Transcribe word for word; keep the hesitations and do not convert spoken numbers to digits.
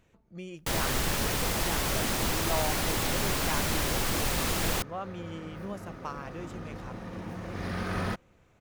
มีอีกอย่างอย่างแบบลองเป็นบริการว่ามีนวดสปาด้วยใช่ไหมครับ